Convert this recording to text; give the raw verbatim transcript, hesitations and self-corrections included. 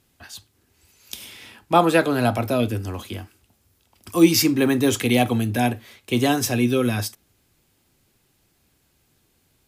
Vamos ya con el apartado de tecnología. Hoy simplemente os quería comentar que ya han salido las